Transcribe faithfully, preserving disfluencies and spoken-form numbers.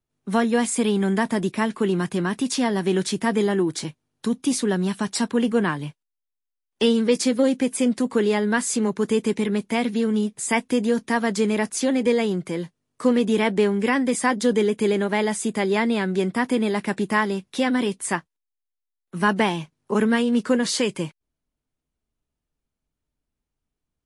Voglio essere inondata di calcoli matematici alla velocità della luce, tutti sulla mia faccia poligonale. E invece voi pezzentucoli al massimo potete permettervi un i sette di ottava generazione della Intel, come direbbe un grande saggio delle telenovelas italiane ambientate nella capitale, che amarezza. Vabbè, ormai mi conoscete.